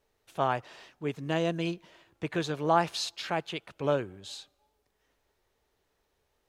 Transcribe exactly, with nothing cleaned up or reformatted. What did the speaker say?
with Naomi because of life's tragic blows.